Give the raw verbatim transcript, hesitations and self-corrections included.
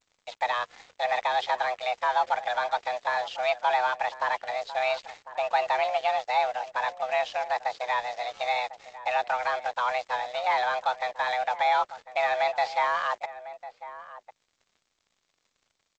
Espera, el mercado se ha tranquilizado porque el Banco Central suizo le va a prestar a Credit Suisse cincuenta mil millones de euros para cubrir sus necesidades de liquidez. El otro gran protagonista del día, el Banco Central Europeo, finalmente se ha